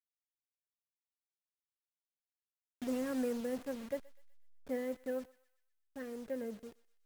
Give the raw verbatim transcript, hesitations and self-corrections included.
They are members of the Church of Scientology.